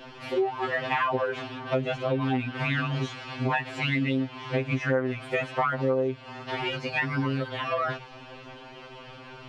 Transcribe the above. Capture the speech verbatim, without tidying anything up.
four hundred hours of just aligning panels, wet sanding, making sure everything fits properly, raising everyone to power.